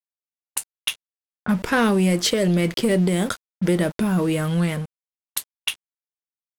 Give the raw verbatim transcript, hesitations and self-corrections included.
apar wiye acel med ki adek bedo apar wiye angwen